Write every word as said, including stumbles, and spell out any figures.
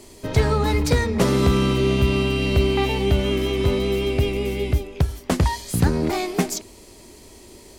Do unto me something that's